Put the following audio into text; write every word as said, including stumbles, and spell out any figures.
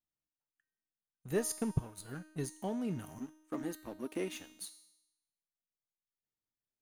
This composer is only known from his publications.